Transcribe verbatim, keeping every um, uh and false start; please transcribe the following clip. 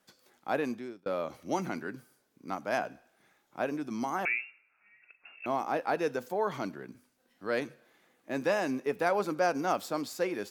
I didn't do the one hundred, not bad. I didn't do the mile. No, I, I did the four hundred, right? And then, if that wasn't bad enough, some sadist